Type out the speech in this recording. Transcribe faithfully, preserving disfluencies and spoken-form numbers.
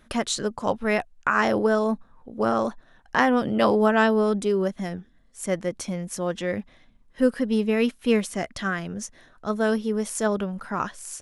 catch the culprit, I will, well, I don't know what I will do with him," said the tin soldier, who could be very fierce at times, although he was seldom cross.